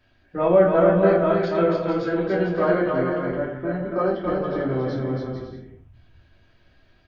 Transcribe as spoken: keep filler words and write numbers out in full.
Robert Dudley Baxter was educated privately at Trinity College, Cambridge University.